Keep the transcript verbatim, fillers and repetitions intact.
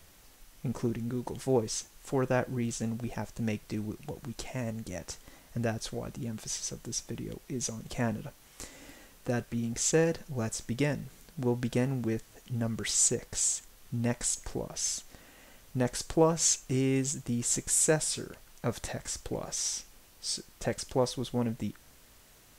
including Google Voice. For that reason, we have to make do with what we can get, and that's why the emphasis of this video is on Canada. That being said, let's begin. We'll begin with number six, Next Plus. Next Plus is the successor of Text Plus. So Text Plus was one of the